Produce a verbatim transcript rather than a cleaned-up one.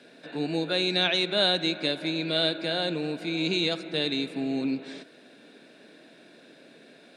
يحكم بين عبادك فيما كانوا فيه يختلفون